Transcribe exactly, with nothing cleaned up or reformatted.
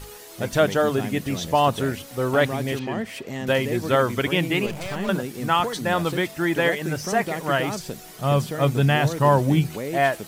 a touch early to get these sponsors the recognition Marsh, they deserve. But again, Denny Hamlin knocks down the victory there in the second race of, of the NASCAR week at